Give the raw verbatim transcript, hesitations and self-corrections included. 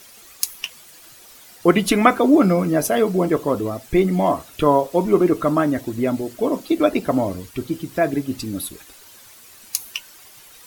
Odiochieng' ma kawuono Nyasaye obuonjo kodwa, piny mor, to obiro bedo kama nyaka odhiambo. Koro kidwa dhi kamoro to kik ithagri gi ting'o sweta.